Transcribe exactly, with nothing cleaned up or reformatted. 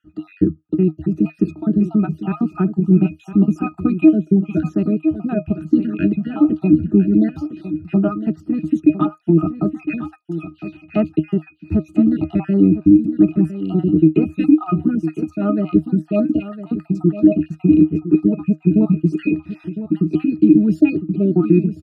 I U S A, hvor